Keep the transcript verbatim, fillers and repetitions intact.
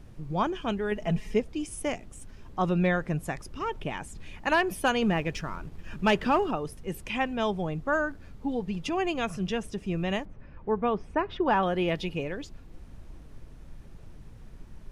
one hundred fifty-six of American Sex Podcast, and I'm Sunny Megatron. My co-host is Ken Melvoin Berg, who will be joining us in just a few minutes. We're both sexuality educators,